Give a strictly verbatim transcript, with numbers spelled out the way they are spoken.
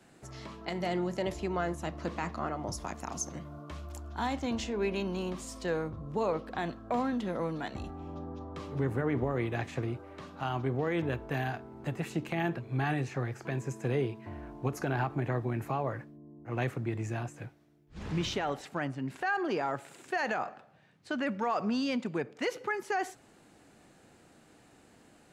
And then within a few months, I put back on almost five thousand. I think she really needs to work and earn her own money. We're very worried, actually. Uh, we're worried that, that, that if she can't manage her expenses today, what's going to happen with her going forward? Her life would be a disaster. Michelle's friends and family are fed up, so they brought me in to whip this princess